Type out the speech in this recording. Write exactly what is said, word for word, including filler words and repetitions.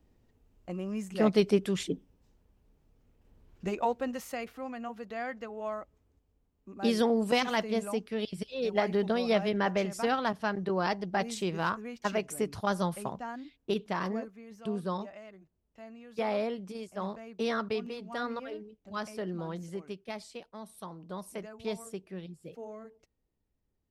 qui ont été touchés. Ils ont ouvert la pièce sécurisée et là-dedans, il y avait ma belle-sœur, la femme d'Ohad, Bathsheba, avec ses trois enfants. Ethan, douze ans, Yael, dix ans, et un bébé d'un an et huit mois seulement. Ils étaient cachés ensemble dans cette pièce sécurisée.